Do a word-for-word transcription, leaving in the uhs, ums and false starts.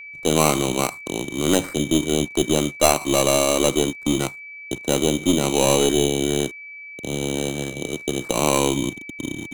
mano, ma non è semplicemente piantarla la, la piantina, perché la piantina può avere, eh, che ne so,